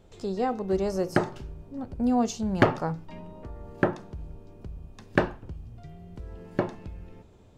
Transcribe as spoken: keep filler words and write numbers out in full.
Я буду резать, ну, не очень мелко.